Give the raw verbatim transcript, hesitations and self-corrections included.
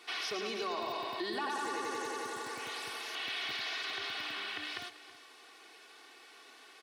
Sonido láser.